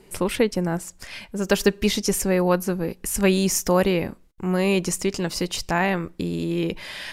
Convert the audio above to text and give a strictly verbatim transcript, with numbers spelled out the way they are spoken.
слушаете нас, за то, что пишете свои отзывы, свои истории. Мы действительно все читаем, и